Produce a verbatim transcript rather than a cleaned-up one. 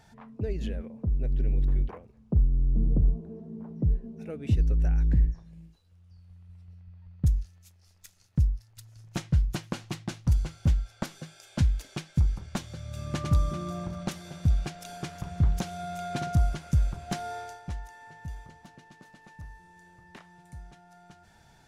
No i drzewo, na którym utkwił dron. Robi się to tak.